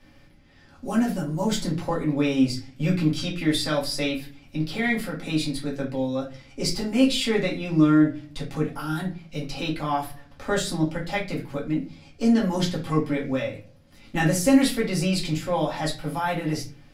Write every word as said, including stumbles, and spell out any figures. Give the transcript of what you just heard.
One of the most important ways you can keep yourself safe in caring for patients with Ebola is to make sure that you learn to put on and take off personal protective equipment in the most appropriate way. Now, the Centers for Disease Control has provided us